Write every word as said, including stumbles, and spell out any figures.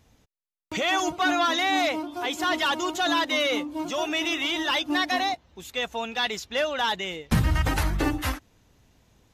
हे ऊपर वाले, ऐसा जादू चला दे जो मेरी रील लाइक ना करे उसके फोन का डिस्प्ले उड़ा दे।